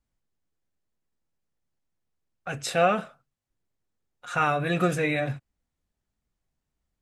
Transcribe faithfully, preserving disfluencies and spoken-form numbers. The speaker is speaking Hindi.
अच्छा। हाँ बिल्कुल सही है।